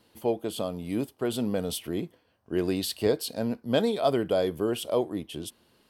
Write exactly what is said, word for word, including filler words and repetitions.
focus on youth prison ministry, release kits, and many other diverse outreaches